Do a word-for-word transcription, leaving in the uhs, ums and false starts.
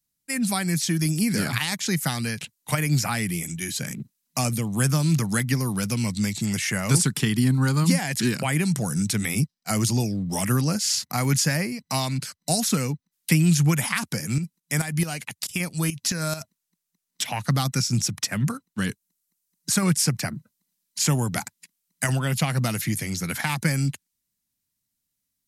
didn't find it soothing either. Yeah. I actually found it quite anxiety-inducing. Uh, the rhythm, the regular rhythm of making the show. The circadian rhythm? Yeah, it's yeah. quite important to me. I was a little rudderless, I would say. Um, also, things would happen, and I'd be like, I can't wait to talk about this in September. Right. So it's September. So we're back. And we're going to talk about a few things that have happened.